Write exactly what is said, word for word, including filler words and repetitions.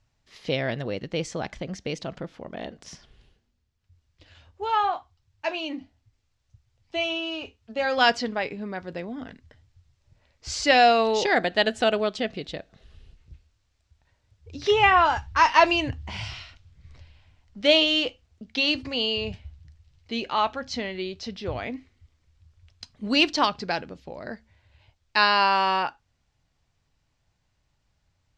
fair in the way that they select things based on performance. Well, I mean, they they're allowed to invite whomever they want. So sure, but then it's not a world championship. Yeah, I, I mean, they gave me the opportunity to join. We've talked about it before. Uh,